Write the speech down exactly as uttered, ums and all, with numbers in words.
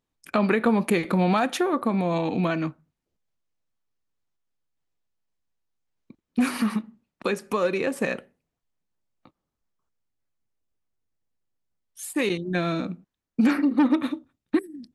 Hombre, como que, como macho o como humano. Pues podría ser. Sí, no.